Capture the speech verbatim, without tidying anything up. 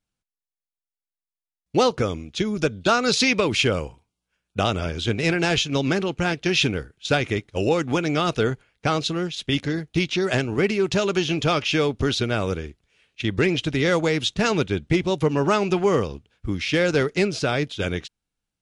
Welcome to the Donna Sebo Show. Donna is an international mental practitioner, psychic, award-winning author, counselor, speaker, teacher, and radio television talk show personality. She brings to the airwaves talented people from around the world who share their insights and experiences.